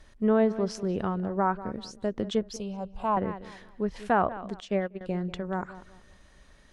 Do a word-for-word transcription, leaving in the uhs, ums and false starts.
Noiselessly on the rockers that the gypsy had padded with felt, the chair began to rock.